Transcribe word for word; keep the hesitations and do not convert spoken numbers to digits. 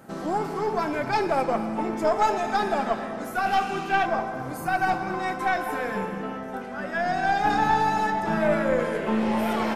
Uvuka nekandaba, umjoba nekandaba, usala kutsheba, usala kunethezela. Ayete.